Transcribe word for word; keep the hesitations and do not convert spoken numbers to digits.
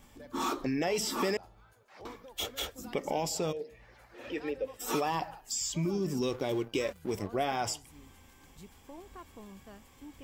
a nice finish, but also give me the flat, smooth look I would get with a rasp.